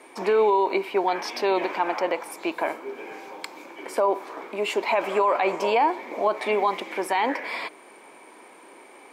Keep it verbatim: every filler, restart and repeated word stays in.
do if you want to become a TEDx speaker. So you should have your idea, what you want to present.